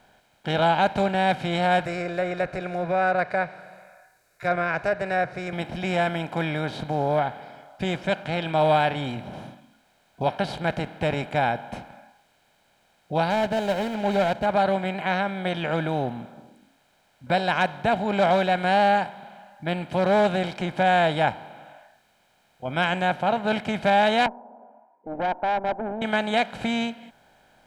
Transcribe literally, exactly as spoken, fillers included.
قراءتنا في هذه الليلة المباركة كما اعتدنا في مثلها من كل أسبوع في فقه المواريث وقسمة التركات، وهذا العلم يعتبر من أهم العلوم، بل عده العلماء من فروض الكفاية. ومعنى فرض الكفاية إذا قام به من يكفي